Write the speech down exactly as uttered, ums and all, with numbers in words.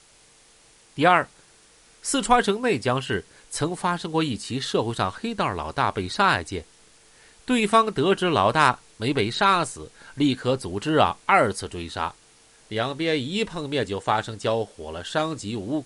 第二，四川省内江市曾发生过一起社会上黑道老大被杀案件，对方得知老大没被杀死，立刻组织啊二次追杀，两边一碰面就发生交火了，伤及无